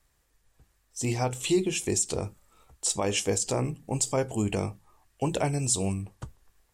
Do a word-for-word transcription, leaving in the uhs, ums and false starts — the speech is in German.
Sie hat vier Geschwister, zwei Schwestern und zwei Brüder und einen Sohn.